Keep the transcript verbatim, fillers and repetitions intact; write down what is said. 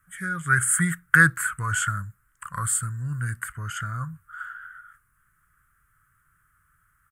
که رفیقت باشم، آسمونت باشم.